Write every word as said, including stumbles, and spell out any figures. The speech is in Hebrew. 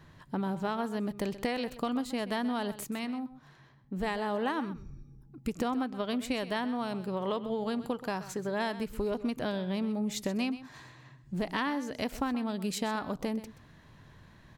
המעבר הזה מטלטל את כל מה שידענו על עצמנו ועל העולם. פתאום הדברים שידענו הם כבר לא ברורים כל כך, סדרי העדיפויות מתערערים ומשתנים, ואז איפה אני מרגישה אותנטית?